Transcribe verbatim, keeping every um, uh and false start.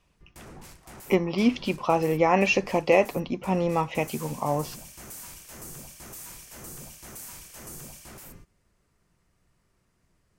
Im lief die brasilianische Kadett- und Ipanema-Fertigung aus.